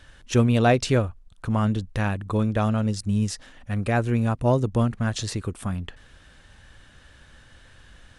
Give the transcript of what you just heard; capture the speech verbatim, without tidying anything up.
"Show me a light here," commanded Tad, going down on his knees and gathering up all the burnt matches he could find.